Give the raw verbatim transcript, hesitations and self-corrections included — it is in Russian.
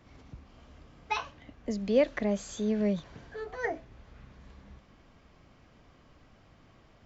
сбер красивый